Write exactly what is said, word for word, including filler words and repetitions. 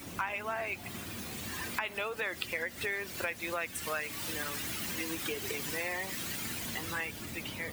I like, I know their characters, but I do like to like, you know, really get in there. And like the char-